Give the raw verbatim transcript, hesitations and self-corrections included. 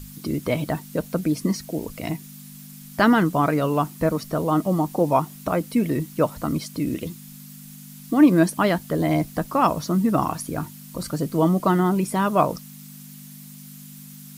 täytyy tehdä, jotta bisnes kulkee. Tämän varjolla perustellaan oma kova tai tyly johtamistyyli. Moni myös ajattelee, että kaos on hyvä asia, koska se tuo mukanaan lisää valtaa.